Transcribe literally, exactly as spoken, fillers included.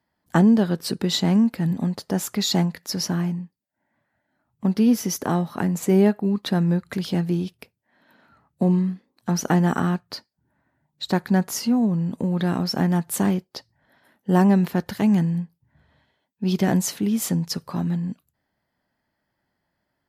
andere zu beschenken und das Geschenk zu sein. Und dies ist auch ein sehr guter möglicher Weg, um aus einer Art Stagnation oder aus einer Zeit langem Verdrängen wieder ans Fließen zu kommen.